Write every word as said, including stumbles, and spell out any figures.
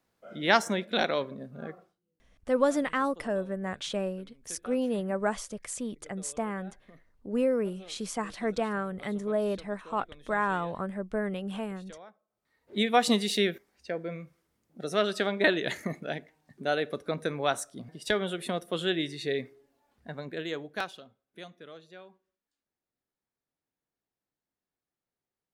Jasno i klarownie, tak? There was an alcove in that shade, screening a rustic seat and stand. Weary, she sat her down and laid her hot brow on her burning hand. I właśnie dzisiaj chciałbym rozważyć Ewangelię, tak? Dalej pod kątem łaski. I chciałbym, żebyśmy otworzyli dzisiaj Ewangelię Łukasza, piąty rozdział.